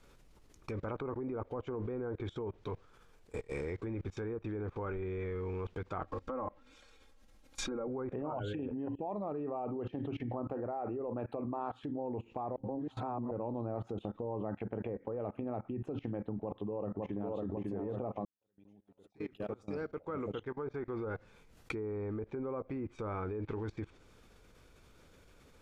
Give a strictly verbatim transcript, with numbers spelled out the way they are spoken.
temperatura, quindi la cuociono bene anche sotto, e, e quindi in pizzeria ti viene fuori uno spettacolo. Però se la vuoi fare... No, sì, il mio forno arriva a duecentocinquanta gradi, io lo metto al massimo, lo sparo a bomba, però non è la stessa cosa, anche perché poi alla fine la pizza ci mette un quarto d'ora a cucinare, in pizzeria te la fanno tre minuti. Per sì, chiaro, è per quello, perché poi sai cos'è? Che mettendo la pizza dentro questi